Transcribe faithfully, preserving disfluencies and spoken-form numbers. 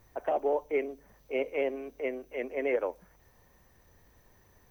a cabo en, en, en, en enero.